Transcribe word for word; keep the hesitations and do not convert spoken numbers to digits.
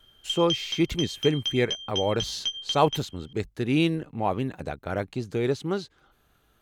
سۄ شیٖٹھ مِس film fair awards ساؤتھس منٛز بہترین معاون اداکارہ کِس دٲیرس منٛز۔